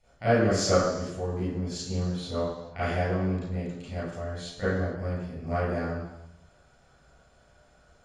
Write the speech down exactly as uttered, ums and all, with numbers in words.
I had my supper before leaving the steamer, so I had only to make a campfire, spread my blanket, and lie down.